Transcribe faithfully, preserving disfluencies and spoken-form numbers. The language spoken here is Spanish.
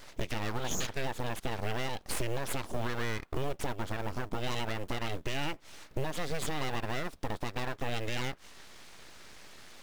y que en algunos partidos en los que Robert, si no se jugaba mucho, pues a lo mejor podía levantar el pie. No sé si eso era verdad, pero está claro que hoy en día